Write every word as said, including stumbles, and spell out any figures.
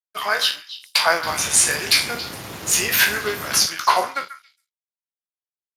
Bereich, teilweise seltene Seevögel als willkommene